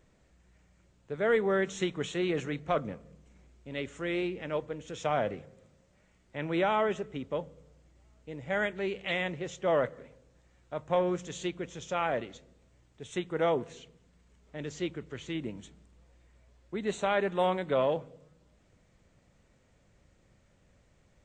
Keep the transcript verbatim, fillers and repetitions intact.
The very word secrecy is repugnant in a free and open society, and we are, as a people, inherently and historically opposed to secret societies, to secret oaths, and to secret proceedings. We decided long ago